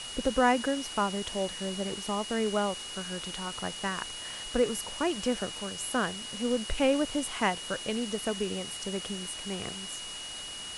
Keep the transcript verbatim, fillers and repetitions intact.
But the bridegroom's father told her that it was all very well for her to talk like that, but it was quite different for his son, who would pay with his head for any disobedience to the king's commands.